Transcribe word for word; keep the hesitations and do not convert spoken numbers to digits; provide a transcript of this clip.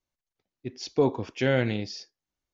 It spoke of journeys.